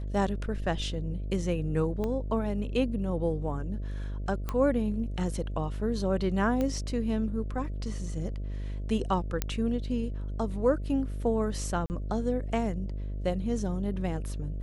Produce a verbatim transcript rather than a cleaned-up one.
that a profession is a noble or an ignoble one, according as it offers or denies to him who practices it the opportunity of working for some other end than his own advancement.